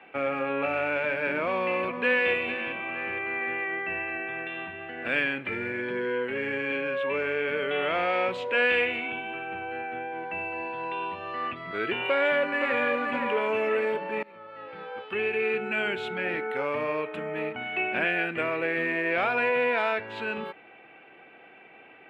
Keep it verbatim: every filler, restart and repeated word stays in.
lay all day, and here is where I stay. But if I live in glory be, a pretty nurse may call to me, and ollie, ollie, oxen